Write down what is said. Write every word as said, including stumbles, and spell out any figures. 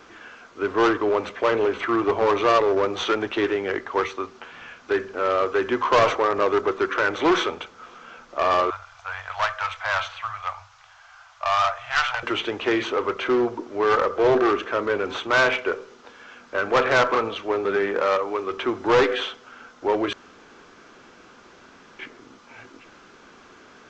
the vertical ones plainly through the horizontal ones, indicating, of course, that they, uh, they do cross one another, but they're translucent. Uh, the light does pass through them. Uh, here's an interesting case of a tube where a boulder has come in and smashed it. And what happens when the, uh, when the tube breaks? Well, we